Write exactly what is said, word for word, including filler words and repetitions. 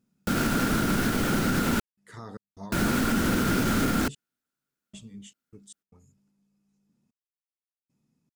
Karen Horn Institutionen.